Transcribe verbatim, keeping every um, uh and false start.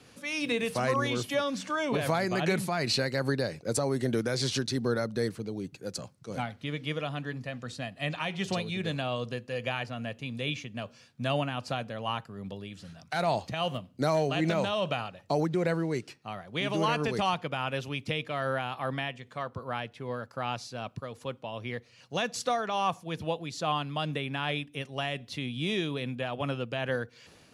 Defeated. It's fighting, Maurice Jones-Drew. We're everybody. fighting the good fight, Shaq, every day. That's all we can do. That's just your T-Bird update for the week. That's all. Go ahead. All right, give it, give it one hundred ten percent. And I just That's want you to do. know that the guys on that team, they should know. No one outside their locker room believes in them at all. Tell them. No, Let we them know. know about it. Oh, we do it every week. All right, we, we have a lot to week. talk about as we take our uh, our Magic Carpet Ride tour across uh, pro football here. Let's start off with what we saw on Monday night. It led to you and uh, one of the better